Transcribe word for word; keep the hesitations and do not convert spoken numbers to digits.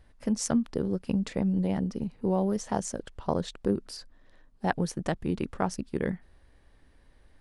consumptive-looking trim dandy who always has such polished boots. That was the deputy prosecutor.